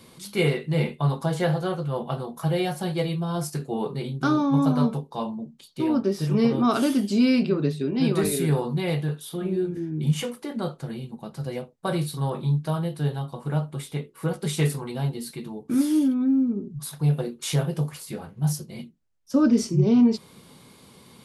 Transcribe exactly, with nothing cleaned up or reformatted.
来てね、あの、会社で働くと、あの、カレー屋さんやりますって、こうね、インドの方ああ、とかも来てやそうですね。ってるから、まあ、あれで自営業ですよね、いわですゆる。よね。で、そうういう飲ん。食店だったらいいのか。ただやっぱりそのインターネットでなんかフラットして、フラットしてるつもりないんですけど、うんうん。そこやっぱり調べとく必要ありますね。そうですね。